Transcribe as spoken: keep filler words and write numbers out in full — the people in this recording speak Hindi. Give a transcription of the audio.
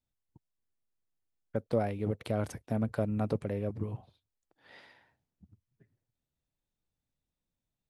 दिक्कत तो आएगी, बट क्या कर सकते हैं, हमें करना तो पड़ेगा ब्रो।